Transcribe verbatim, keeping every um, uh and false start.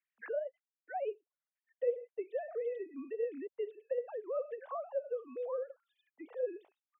Good, right? Exactly. This is, I love the concept of more because